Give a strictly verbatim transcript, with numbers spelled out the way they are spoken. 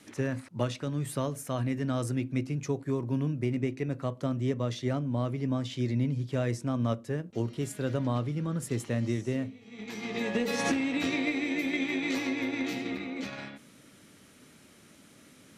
Başkan Uysal sahnede Nazım Hikmet'in "Çok yorgunum, beni bekleme kaptan" diye başlayan Mavi Liman şiirinin hikayesini anlattı. Orkestrada Mavi Liman'ı seslendirdi.